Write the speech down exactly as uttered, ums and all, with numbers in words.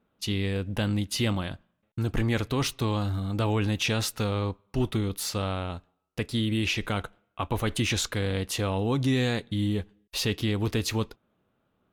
данной темы. Например, то, что довольно часто путаются такие вещи, как апофатическая теология и всякие вот эти вот